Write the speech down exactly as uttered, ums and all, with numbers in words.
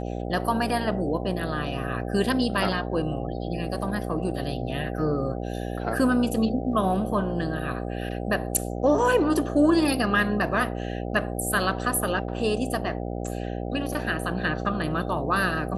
แล้วก็ไม่ได้ระบุว่าเป็นอะไรอะค่ะคือถ้ามีใบลาครับป่วยหมอยังไงก็ต้องให้เขาหยุดอะไรอย่างเงี้ยเออครับคือมันมีจะมีลูกน้องคนหนึ่งอะค่ะแบบโอ้ยไม่รู้จะพูดยังไงกับมันแบบว่าแบบสารพัดสารเพที่จะแบบไม่รู้จะหาสรรหาคำไหนมาต่อว่าก็